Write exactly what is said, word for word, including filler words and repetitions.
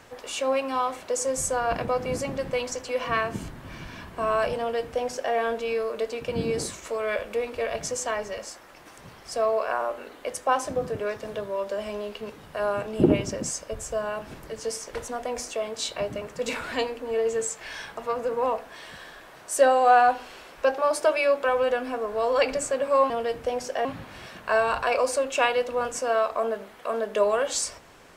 Showing off, this is uh, about using the things that you have, uh, you know, the things around you that you can use for doing your exercises. So um, it's possible to do it in the wall, the hanging uh, knee raises. It's uh, it's just it's nothing strange, I think, to do hanging knee raises above the wall. So, uh, but most of you probably don't have a wall like this at home. You know, the things. Uh, I also tried it once uh, on the on the doors.